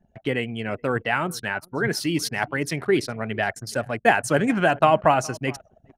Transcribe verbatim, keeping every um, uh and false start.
getting, you know, third down snaps, we're going to see snap rates increase on running backs and stuff like that. So I think that that thought process makes